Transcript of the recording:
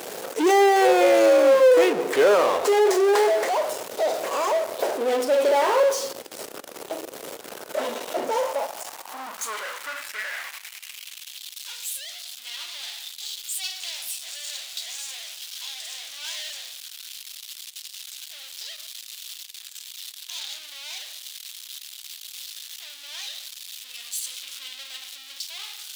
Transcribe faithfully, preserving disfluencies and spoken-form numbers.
Yay! Good girl. You want to take it out?